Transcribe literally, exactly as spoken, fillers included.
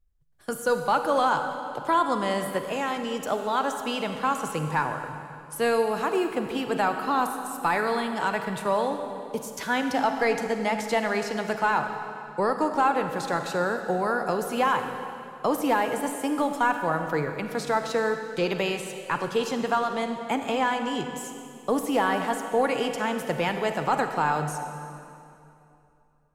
So buckle up. The problem is that A I needs a lot of speed and processing power. So how do you compete without costs spiraling out of control? It's time to upgrade to the next generation of the cloud. Oracle Cloud Infrastructure, or O C I. O C I is a single platform for your infrastructure, database, application development, and A I needs. O C I has four to eight times the bandwidth of other clouds,